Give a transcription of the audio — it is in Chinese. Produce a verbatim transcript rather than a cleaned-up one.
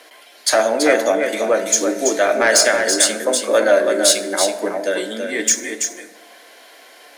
彩虹乐团平稳逐步地迈向流行风格的流行摇滚的音乐主流。